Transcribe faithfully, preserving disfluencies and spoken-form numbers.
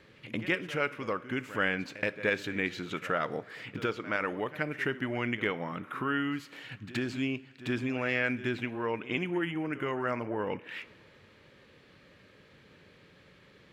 And get in touch with our good friends at Destinations of Travel. It doesn't matter what kind of trip you're wanting to go on, cruise, Disney, Disneyland, Disney World, anywhere you want to go around the world.